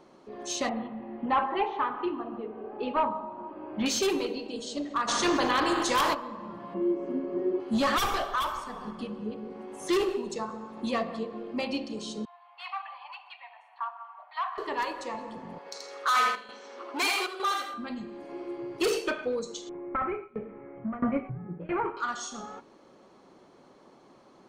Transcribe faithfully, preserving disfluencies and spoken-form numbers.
शनि नवग्रह शांति मंदिर एवं ऋषि मेडिटेशन आश्रम बनाने जा रहे हैं। यहाँ पर आप सभी के लिए फ्री पूजा, यज्ञ, मेडिटेशन एवं रहने की व्यवस्था उपलब्ध कराई जाएगी। आइए, मैं गुरुमा मणि इस प्रपोज्ड पवित्र मंदिर एवं आश्रम